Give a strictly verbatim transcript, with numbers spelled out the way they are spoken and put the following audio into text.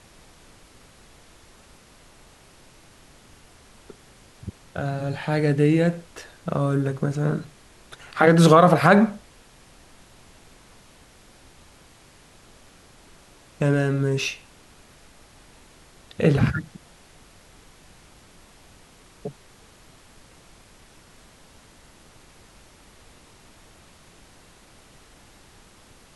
آه الحاجة ديت اقول لك مثلا، حاجة دي صغيرة في الحجم. تمام ماشي. الحاجة